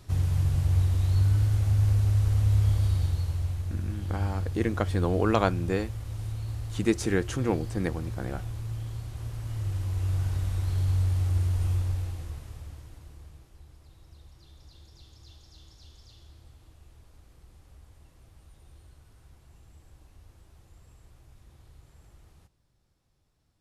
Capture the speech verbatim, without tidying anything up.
음, 아 이름값이 너무 올라갔는데 기대치를 충족을 못했네 보니까 내가.